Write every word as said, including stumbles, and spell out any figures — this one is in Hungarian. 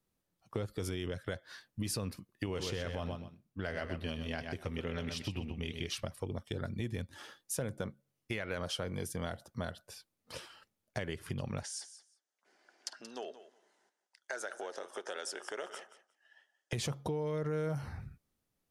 a következő évekre, viszont jó esélye van, van legalább ugyanannyi játék, amiről nem is tudunk még, és meg fognak jelenni idén. Szerintem érdemes megnézni, mert, mert elég finom lesz. No, ezek voltak a kötelező körök. És akkor